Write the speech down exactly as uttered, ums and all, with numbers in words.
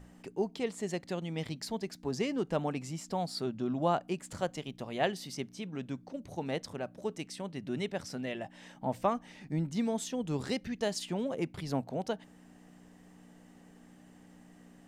auxquels ces acteurs numériques sont exposés, notamment l'existence de lois extraterritoriales susceptibles de compromettre la protection des données personnelles. Enfin, une dimension de réputation est prise en compte.